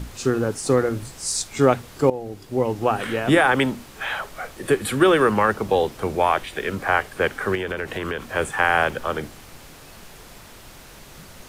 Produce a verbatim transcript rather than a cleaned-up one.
sort of that sort of struck gold worldwide. Yeah. Yeah, I mean, it's really remarkable to watch the impact that Korean entertainment has had on a